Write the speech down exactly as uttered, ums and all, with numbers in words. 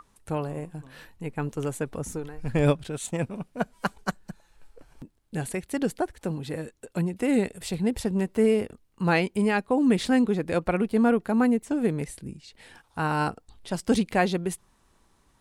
poli a někam to zase posune. Jo, přesně, no. Já se chci dostat k tomu, že oni ty všechny předměty mají i nějakou myšlenku, že ty opravdu těma rukama něco vymyslíš. A často říkáš, že bys